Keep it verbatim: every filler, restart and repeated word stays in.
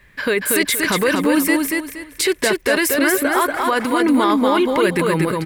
حٲدثٕچ خبر بوٗزِتھ چھُ دفترس منٛز اکھ ودوُن ماحول پٲدٕ گوٚمُت۔